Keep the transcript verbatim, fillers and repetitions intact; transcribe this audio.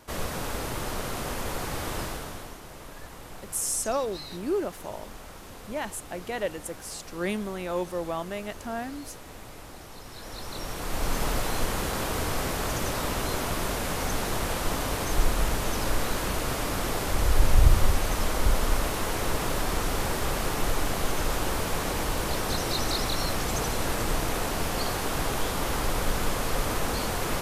It's so beautiful. Yes, I get it. It's extremely overwhelming at times.